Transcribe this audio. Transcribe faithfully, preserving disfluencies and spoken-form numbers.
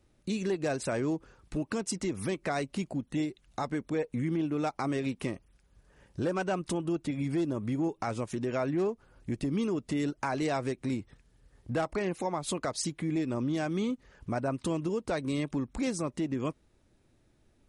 illégal ça yo pour quantité vingt cailles qui coûtait à peu près huit mille dollars américains. Les madame Tondo te rivé dans bureau agent fédéral yo, yo te minotel aller avec lui. D'après information qui a circulé dans Miami, madame Tondo t'a gagné pour le présenter devant